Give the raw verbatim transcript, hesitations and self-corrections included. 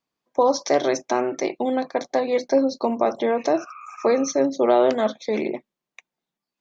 Poste restante, una carta abierta a sus compatriotas, fue censurado en Argelia.